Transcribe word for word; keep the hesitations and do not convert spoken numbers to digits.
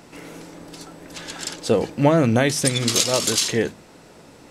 So one of the nice things about this kit